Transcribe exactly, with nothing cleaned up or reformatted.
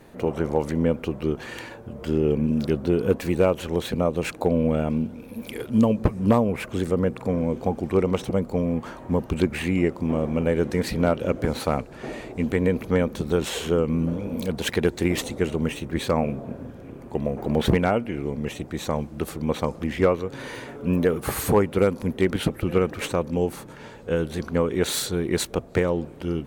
Todo o desenvolvimento de, de, de atividades relacionadas com, um, não, não exclusivamente com, com a cultura, mas também com uma pedagogia, com uma maneira de ensinar a pensar, independentemente das, um, das características de uma instituição como, como um seminário, uma instituição de formação religiosa. Foi durante muito tempo, e sobretudo durante o Estado Novo, desempenhou esse, esse papel de,